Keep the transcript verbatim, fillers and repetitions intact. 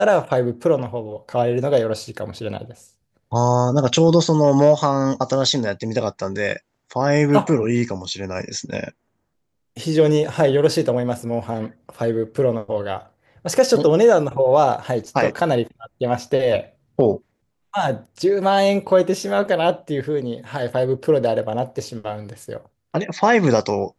たらファイブプロの方を買われるのがよろしいかもしれないです。ああ、なんかちょうどその、モンハン新しいのやってみたかったんで、ファイブあ、プロいいかもしれないですね。非常に、はい、よろしいと思います。モンハンファイブプロの方が。まあしかしちょっとお値段の方は、はい、ちょっはい。とかなり変わってまして、ほう。まあ、じゅうまん円超えてしまうかなっていうふうに、はい、ファイブプロであればなってしまうんですよ。あれ、ファイブだと